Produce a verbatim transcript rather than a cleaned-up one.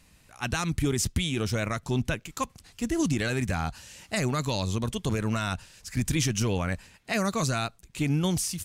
ad ampio respiro, cioè raccontare che, che devo dire la verità, è una cosa, soprattutto per una scrittrice giovane, è una cosa che non si